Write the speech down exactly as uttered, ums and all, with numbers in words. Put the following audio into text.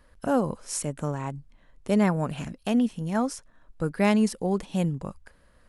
"Oh," said the lad, "then I won't have anything else but Granny's old hymn book."